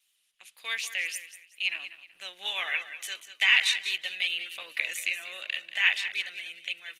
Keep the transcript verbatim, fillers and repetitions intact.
Of course, there's, you know, the war. So that should be the main focus, you know, and that should be the main thing we're